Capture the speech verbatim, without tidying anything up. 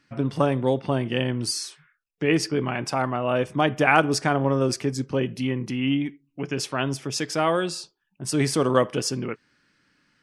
I've been playing role-playing games basically my entire my life. My dad was kind of one of those kids who played D and D with his friends for six hours. And so he sort of roped us into it.